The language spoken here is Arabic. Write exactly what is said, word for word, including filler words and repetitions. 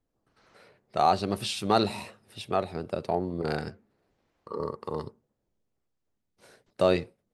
ده عشان ما فيش ملح، مفيش ملح، انت هتعوم. اه اه. طيب.